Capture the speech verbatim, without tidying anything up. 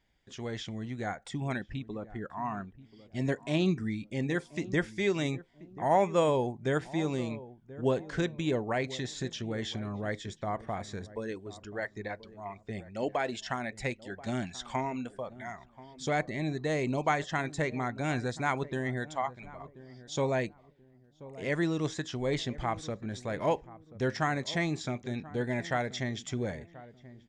situation where you got two hundred people up here armed, and they're angry, and they're they're feeling, although they're feeling what could be a righteous situation or a righteous thought process, but it was directed at the wrong thing. Nobody's trying to take your guns. Calm the fuck down. So at the end of the day, nobody's trying to take my guns. That's not what they're in here talking about. So like, every little situation pops up and it's like, oh, they're trying to change something. They're going to try to change two A.